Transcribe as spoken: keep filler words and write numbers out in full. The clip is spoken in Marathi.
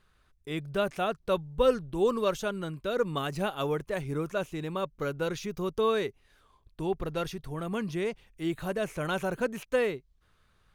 एकदाचा तब्बल दोन वर्षांनंतर माझ्या आवडत्या हिरोचा सिनेमा प्रदर्शित होतोय. तो प्रदर्शित होणं म्हणजे एखाद्या सणासारखं दिसतंय.